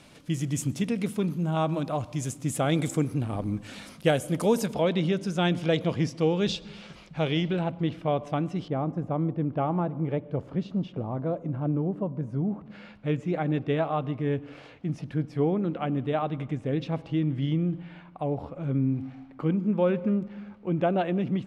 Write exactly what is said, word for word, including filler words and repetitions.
wie Sie diesen Titel gefunden haben und auch dieses Design gefunden haben. Ja, es ist eine große Freude, hier zu sein, vielleicht noch historisch. Herr Riebel hat mich vor zwanzig Jahren zusammen mit dem damaligen Rektor Frischenschlager in Hannover besucht, weil sie eine derartige Institution und eine derartige Gesellschaft hier in Wien auch ähm, gründen wollten. Und dann erinnere ich mich